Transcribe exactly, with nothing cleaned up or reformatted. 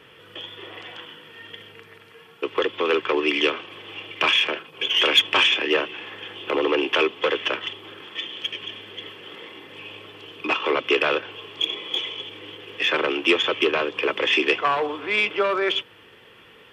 El cuerpo del caudillo pasa, traspasa ya la monumental puerta. Bajo la piedad, esa grandiosa piedad que la preside. Caudillo de